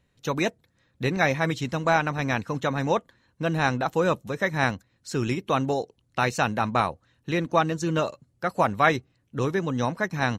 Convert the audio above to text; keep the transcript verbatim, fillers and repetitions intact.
cho biết, đến ngày hai mươi chín tháng ba năm hai nghìn không trăm hai mươi mốt, ngân hàng đã phối hợp với khách hàng xử lý toàn bộ tài sản đảm bảo liên quan đến dư nợ các khoản vay đối với một nhóm khách hàng